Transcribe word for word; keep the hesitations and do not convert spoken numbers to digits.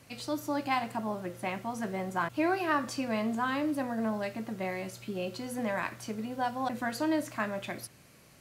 Let's look at a couple of examples of enzymes. Here we have two enzymes, and we're going to look at the various pHs and their activity level. The first one is chymotrypsin.